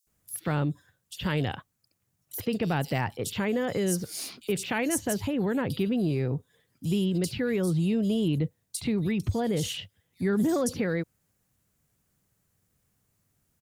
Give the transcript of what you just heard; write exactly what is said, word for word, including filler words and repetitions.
from China. Think about that. It, China is, if China says, hey, we're not giving you the materials you need to replenish your military,